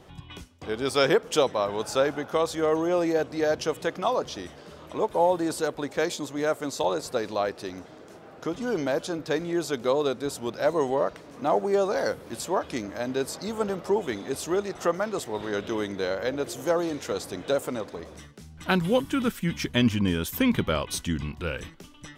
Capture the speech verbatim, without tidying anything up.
It is a hip job, I would say, because you are really at the edge of technology. Look, all these applications we have in solid-state lighting. Could you imagine ten years ago that this would ever work? Now we are there. It's working and it's even improving. It's really tremendous what we are doing there, and it's very interesting, definitely. And what do the future engineers think about Student Day?